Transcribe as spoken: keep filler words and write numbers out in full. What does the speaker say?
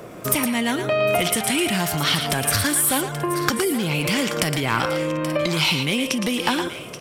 تعملها لتطهيرها في محطات خاصة قبل ما يعيدها للطبيعة لحماية البيئة